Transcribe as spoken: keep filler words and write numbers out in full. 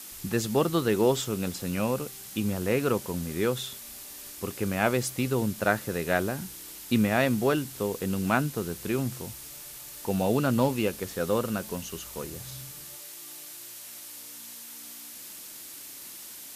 Desbordo de gozo en el Señor y me alegro con mi Dios, porque me ha vestido un traje de gala y me ha envuelto en un manto de triunfo, como a una novia que se adorna con sus joyas.